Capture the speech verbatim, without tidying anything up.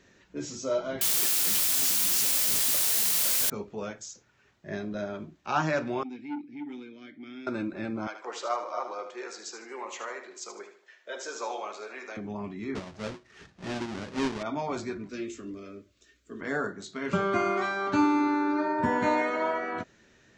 This is uh, actually Echoplex, and um, I had one that he, he really liked mine, and, and uh, of course I, I loved his. He said, "If you want to trade," and so we, that's his old one. I said, "Anything belong to you, I'll take." And uh, anyway, I'm always getting things from uh, from Eric, especially.